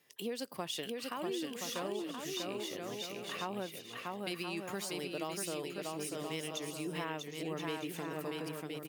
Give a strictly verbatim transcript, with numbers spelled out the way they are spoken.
Here's a question. Here's a how question. Do you show appreciation? How have, how have maybe you personally, but also, but also managers you have, or maybe from maybe from